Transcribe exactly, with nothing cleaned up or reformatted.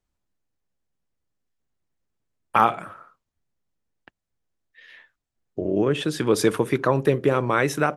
Ah, poxa, se você for ficar um tempinho a mais, dá